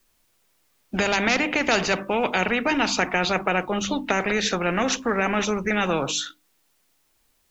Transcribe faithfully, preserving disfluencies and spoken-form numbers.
De l'Amèrica i del Japó arriben a sa casa per a consultar-li sobre nous programes d'ordinadors.